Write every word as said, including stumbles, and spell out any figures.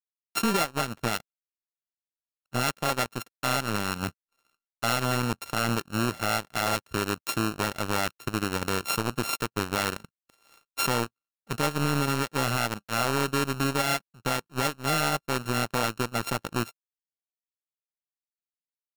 to that run track. And I call that just honoring, honoring the time that you have allocated to whatever activity that is. So we'll just stick with writing. So it doesn't mean that you'll have an hour a day to do that, but right now, for example, I give myself at least